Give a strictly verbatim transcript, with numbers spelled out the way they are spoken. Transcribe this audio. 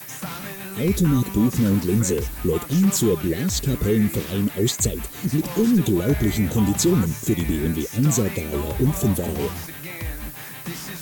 Automarkt Buchner und Linse lädt ein zur Blaskapellenverein Auszeit mit unglaublichen Konditionen für die B M W einser, Gala und fünfer Reihe.